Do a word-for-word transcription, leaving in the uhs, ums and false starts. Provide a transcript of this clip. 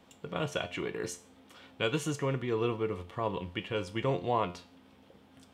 the mouse actuators. Now this is going to be a little bit of a problem because we don't want